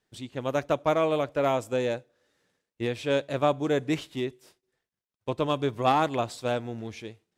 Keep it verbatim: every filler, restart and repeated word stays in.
hříchem. A tak ta paralela, která zde je, je, že Eva bude dychtit potom, aby vládla svému muži.